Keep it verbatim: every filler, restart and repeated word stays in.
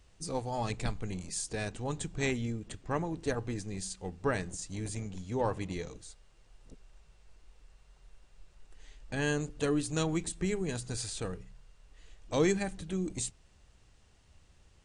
of online companies that want to pay you to promote their business or brands using your videos. And there is no experience necessary. All you have to do is